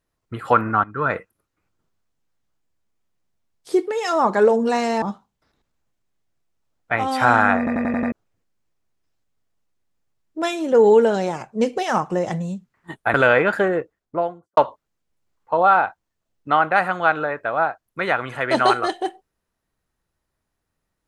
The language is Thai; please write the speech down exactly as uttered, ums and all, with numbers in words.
มีคนนอนด้วยคิดไม่ออกกับโรงแรมไม่ใช่ไม่รู้เลยอ่ะนึกไม่ออกเลยอันนี้เฉลยก็คือโรงศพเพราะว่านอนได้ทั้งวันเลยแต่ว่าไม่อยากมีใครไปนอนหรอก